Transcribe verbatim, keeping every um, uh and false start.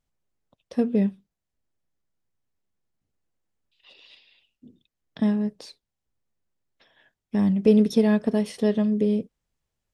Tabii. Evet. Yani beni bir kere arkadaşlarım bir